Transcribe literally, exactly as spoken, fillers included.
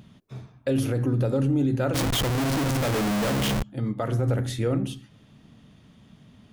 Els reclutadors militars sovint s'instal·len llocs en parcs d'atraccions